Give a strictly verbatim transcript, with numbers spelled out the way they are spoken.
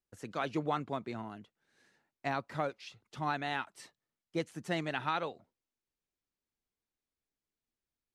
I said, guys, you're one point behind. Our coach, timeout, gets the team in a huddle.